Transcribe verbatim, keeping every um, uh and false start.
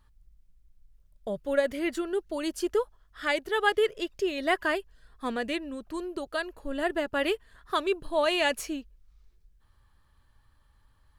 অপরাধের জন্য পরিচিত হায়দ্রাবাদের একটি এলাকায় আমাদের নতুন দোকান খোলার ব্যাপারে আমি ভয়ে আছি।